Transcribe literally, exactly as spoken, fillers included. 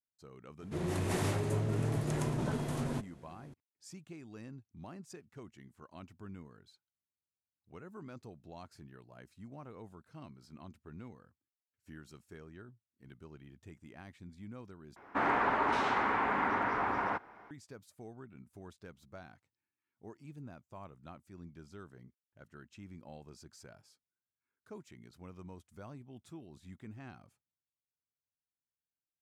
episode of the new brought to you by C K Lin Mindset Coaching for Entrepreneurs. Whatever mental blocks in your life you want to overcome as an entrepreneur, fears of failure, inability to take the actions you know there is, three steps forward and four steps back, or even that thought of not feeling deserving after achieving all the success. Coaching is one of the most valuable tools you can have.